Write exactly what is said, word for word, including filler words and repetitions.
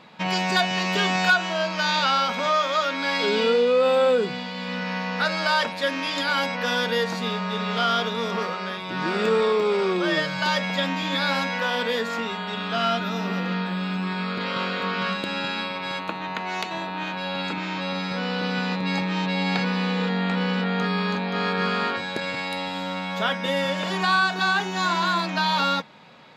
अल्लाह चंगिया करे सी दिलारो नहीं, अल्लाह चंगिया करे सी दिलारो नहीं। छड़े